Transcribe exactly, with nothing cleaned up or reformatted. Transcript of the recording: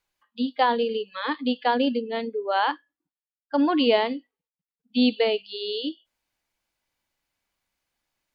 dikali lima dikali dengan dua, kemudian dibagi